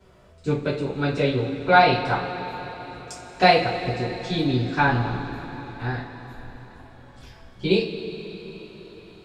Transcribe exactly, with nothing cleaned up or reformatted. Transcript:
จุดประจุมันจะอยู่ใกล้กับใกล้กับประจุที่มีค่าน้อยอ่าทีนี้